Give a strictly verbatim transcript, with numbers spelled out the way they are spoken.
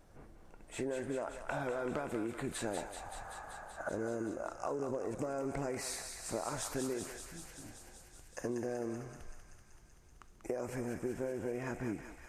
She knows me like her own brother, you could say. And um, all I want is my own place for us to live. And um, yeah, I think I'd be very, very happy